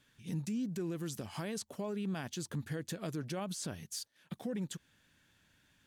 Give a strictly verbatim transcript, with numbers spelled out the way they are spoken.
Indeed delivers the highest quality matches compared to other job sites, according to